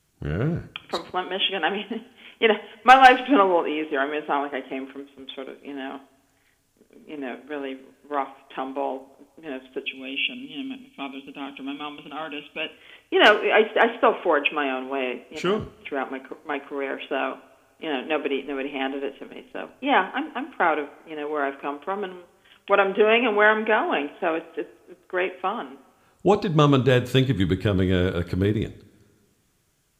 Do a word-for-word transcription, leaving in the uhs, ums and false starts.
Yeah. From Flint, Michigan. I mean, you know, my life's been a little easier. I mean, it's not like I came from some sort of, you know, you know, really rough, tumble, you know, situation. You know, my father's a doctor, my mom was an artist, but, you know, I, I still forged my own way you sure. know, throughout my my career. So, you know, nobody nobody handed it to me. So, yeah, I'm I'm proud of, you know, where I've come from and what I'm doing and where I'm going. So it's it's, it's great fun. What did Mum and Dad think of you becoming a, a comedian?